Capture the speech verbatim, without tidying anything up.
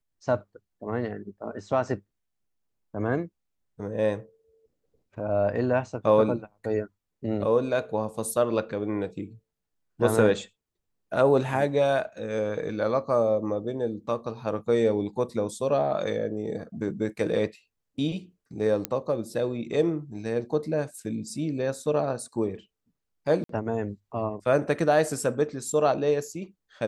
سبت. تمام يعني الساعة ستة. تمام. تمام. فايه اللي هيحصل في الطاقة اقول اللياقية؟ امم اقول لك وهفسر لك كمان النتيجة. بص يا تمام. باشا، اول حاجة آه، العلاقة ما بين الطاقة الحركية والكتلة والسرعة يعني ب- ب- كالآتي: E اللي هي الطاقة بتساوي M اللي هي الكتلة في السي اللي هي السرعة سكوير. حلو. تمام اه. فانت كده عايز تثبت لي السرعة اللي هي السي،